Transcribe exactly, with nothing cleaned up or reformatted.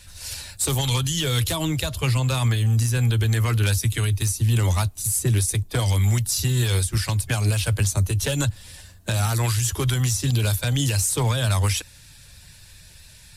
Ce vendredi, quarante-quatre gendarmes et une dizaine de bénévoles de la sécurité civile ont ratissé le secteur Moutier sous Chantemerle, La Chapelle-Saint-Étienne, allant jusqu'au domicile de la famille à Sauray à la recherche.